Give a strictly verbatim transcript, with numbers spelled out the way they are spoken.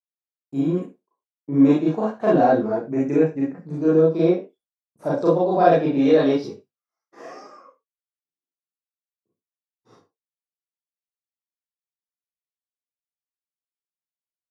Y me dijo hasta el alma. De- Yo, yo- yo creo que faltó poco para que pidiera leche.